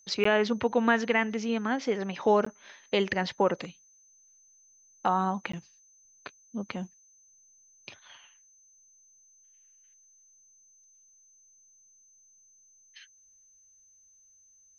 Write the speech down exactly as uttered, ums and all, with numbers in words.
Ciudades un poco más grandes y demás, es mejor el transporte. Ah, ok, ok.